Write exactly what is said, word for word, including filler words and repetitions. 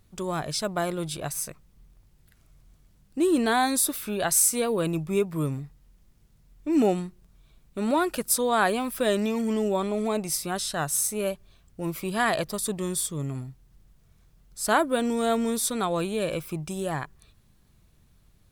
do a ɛhyɛ biology ase. Ne nyinaa nso firi aseɛ wɔ anibuebere mu. Mmom, mmoa nketewa a yɛmfa ani hunu wɔn no ho adesua hyɛ aseɛ wɔ mfi ha a ɛtɔ so du nsuo no mu. Saa bere no mu nso na wɔyɛ afidie a